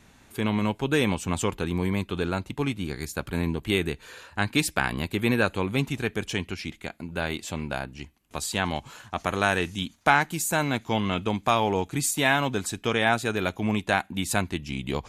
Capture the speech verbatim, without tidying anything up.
Fenomeno Podemos, una sorta di movimento dell'antipolitica che sta prendendo piede anche in Spagna, che viene dato al ventitré per cento circa dai sondaggi. Passiamo a parlare di Pakistan con Don Paolo Cristiano del settore Asia della comunità di Sant'Egidio.